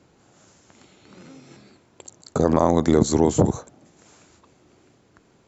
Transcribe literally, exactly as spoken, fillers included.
каналы для взрослых